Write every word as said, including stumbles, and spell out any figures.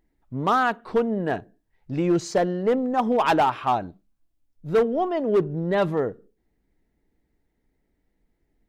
ما كن ليسلمنه على حال. The woman would never